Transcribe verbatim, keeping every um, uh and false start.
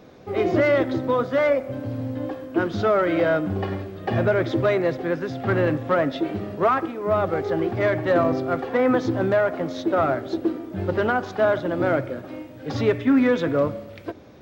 Is there expose? I'm sorry, um, I better explain this because this is printed in French. Rocky Roberts and the Airdells are famous American stars, but they're not stars in America. You see, a few years ago,